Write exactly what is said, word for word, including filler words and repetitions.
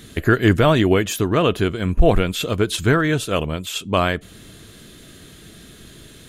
Baker evaluates the relative importance of its various elements by